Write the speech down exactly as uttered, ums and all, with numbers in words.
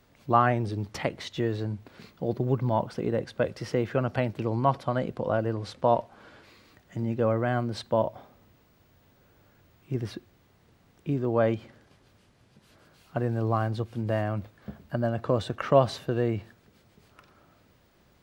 lines and textures and all the wood marks that you'd expect to see. If you want to paint a little knot on it, you put that little spot and you go around the spot either, either way, adding the lines up and down, and then of course across for the